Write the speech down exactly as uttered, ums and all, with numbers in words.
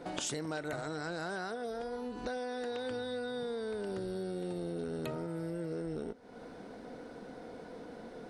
सिमरंत